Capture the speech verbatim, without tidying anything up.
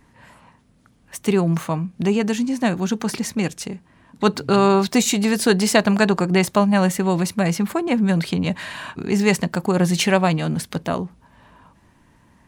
с триумфом. Да я даже не знаю, уже после смерти. Вот э, в тысяча девятьсот десятом году, когда исполнялась его восьмая симфония в Мюнхене, известно, какое разочарование он испытал.